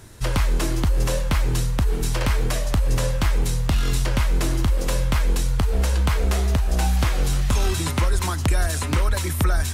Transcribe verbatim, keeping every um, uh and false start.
These brothers my guys, know that we flash.